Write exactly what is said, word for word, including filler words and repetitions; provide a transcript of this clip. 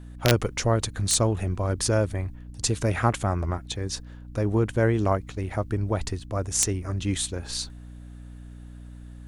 Herbert tried to console him by observing that if they had found the matches, they would very likely have been wetted by the sea and useless.